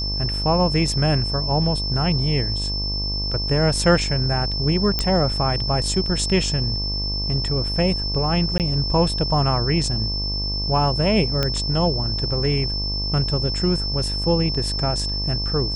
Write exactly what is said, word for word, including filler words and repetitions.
and follow these men for almost nine years, but their assertion that we were terrified by superstition into a faith blindly imposed upon our reason, while they urged no one to believe until the truth was fully discussed and proved.